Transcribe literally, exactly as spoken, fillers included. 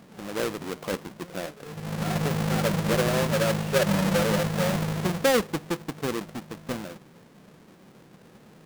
in the way that he approaches the character. It's not a get along without shit, very okay. It's very sophisticated piece of filmmaking.